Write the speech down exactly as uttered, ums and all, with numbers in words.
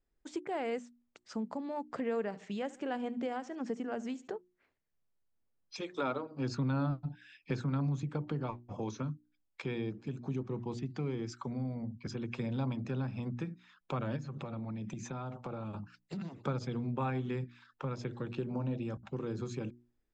Música es, son como coreografías que la gente hace, no sé si lo has visto. Sí, claro, es una, es una música pegajosa que, el cuyo propósito es como que se le quede en la mente a la gente para eso, para monetizar, para, para hacer un baile, para hacer cualquier monería por redes sociales.